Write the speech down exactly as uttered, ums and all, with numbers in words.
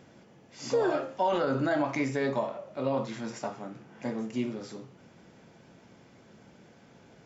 But all the night markets there got a lot of different stuff one. Like got games also.